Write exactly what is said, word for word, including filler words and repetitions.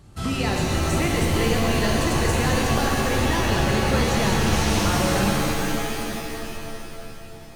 Días se desplegan unidades especiales para frenar la delincuencia.